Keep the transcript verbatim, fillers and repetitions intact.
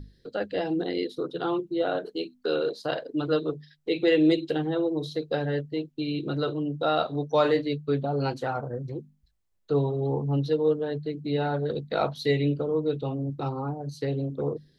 पता क्या है, मैं ये सोच रहा हूँ कि यार एक अ, सा- मतलब एक मेरे मित्र हैं, वो मुझसे कह रहे थे कि मतलब उनका वो कॉलेज एक कोई डालना चाह रहे थे। तो हमसे बोल रहे थे कि यार क्या आप शेयरिंग करोगे, तो हमने कहा हाँ यार शेयरिंग तो